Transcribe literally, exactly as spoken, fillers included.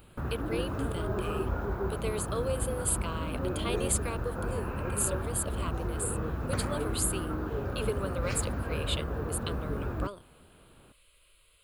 It rained that day, but there is always in the sky a tiny scrap of blue at the surface of happiness, which lovers see, even when the rest of creation is under an umbrella.